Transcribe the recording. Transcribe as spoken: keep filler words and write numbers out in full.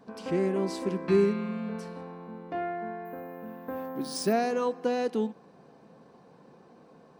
Hetgeen ons verbindt. We zijn altijd on...